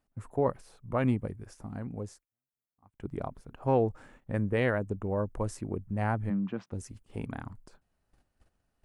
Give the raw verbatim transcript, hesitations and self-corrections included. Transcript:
Of course, Bunny by this time was off to the opposite hole, and there at the door Pussy would nab him just as he came out.